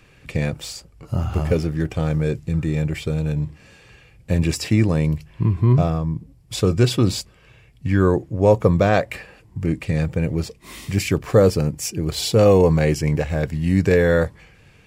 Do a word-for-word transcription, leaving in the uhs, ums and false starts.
camps uh-huh. because of your time at M D Anderson and and just healing. Mm-hmm. Um, so this was your welcome back boot camp, and it was just your presence. It was so amazing to have you there.